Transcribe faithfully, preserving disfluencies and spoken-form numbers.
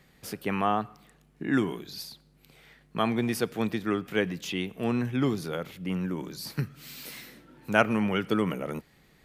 se chema Lose. M-am gândit să pun titlul predicii, un loser din Lose, dar nu multă lume l-ar